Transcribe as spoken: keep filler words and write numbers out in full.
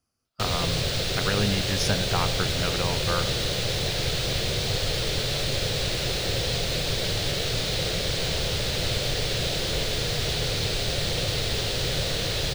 Um, I really need to send a doctor's note over.